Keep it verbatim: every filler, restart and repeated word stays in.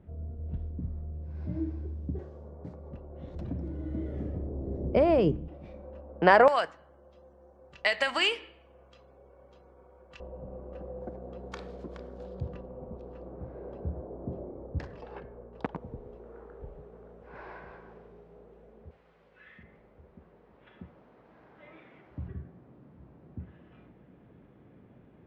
Эй, народ, это вы?